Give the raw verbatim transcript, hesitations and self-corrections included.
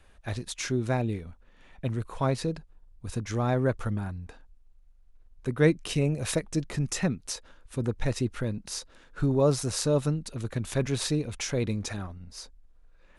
at its true value, and requited with a dry reprimand. The great king affected contempt for the petty prince, who was the servant of a confederacy of trading towns.